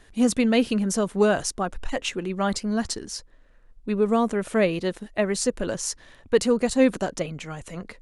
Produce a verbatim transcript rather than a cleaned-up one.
He has been making himself worse by perpetually writing letters. We were rather afraid of erysipelas, but he'll get over that danger, I think.